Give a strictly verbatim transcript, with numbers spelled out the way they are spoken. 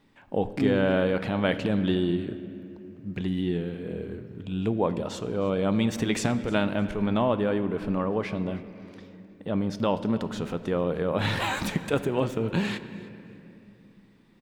Och mm. eh, jag kan verkligen bli, bli eh, låg. Alltså. Jag, jag minns till exempel en, en promenad jag gjorde för några år sedan. Där jag minns datumet också för att jag, jag tyckte att det var så...